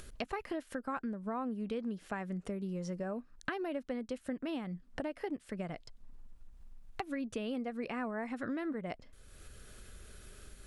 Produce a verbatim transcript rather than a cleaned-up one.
If I could have forgotten the wrong you did me five and thirty years ago, I might have been a different man, but I couldn't forget it. Every day and every hour I have remembered it.